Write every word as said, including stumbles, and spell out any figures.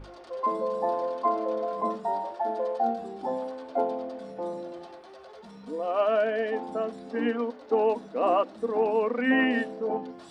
Laita silto katro riso,